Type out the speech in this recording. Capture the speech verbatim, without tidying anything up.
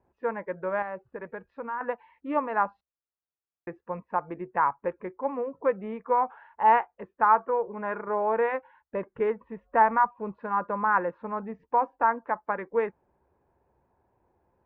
che doveva essere personale, io me la responsabilità, perché comunque dico è, è stato un errore, perché il sistema ha funzionato male. Sono disposta anche a fare questo.